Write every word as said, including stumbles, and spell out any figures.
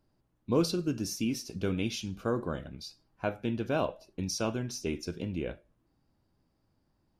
Most of the deceased donation programs have been developed in southern states of India.